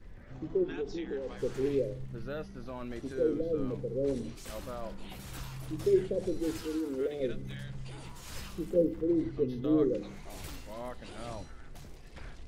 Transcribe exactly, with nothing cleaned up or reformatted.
Possessed is on me too, so help out. I'm trying to get up there. I'm stuck. Oh, fucking hell.